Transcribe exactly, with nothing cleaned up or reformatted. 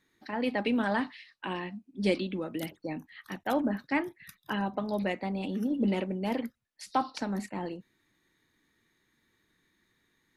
kali, tapi malah uh, jadi dua belas jam. Atau bahkan uh, pengobatannya ini benar-benar stop sama sekali.